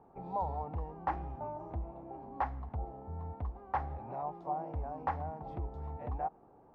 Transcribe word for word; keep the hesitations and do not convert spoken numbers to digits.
morning, and I'll find you, and I